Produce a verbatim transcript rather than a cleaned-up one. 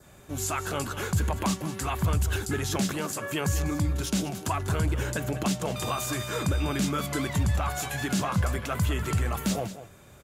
Ça craindre, c'est pas par goût de la feinte, mais les gens bien, ça devient synonyme de j'trompe pas tringue. Elles vont pas t'embrasser, maintenant les meufs te mettent une tarte si tu débarques avec la vieille dégaine à front.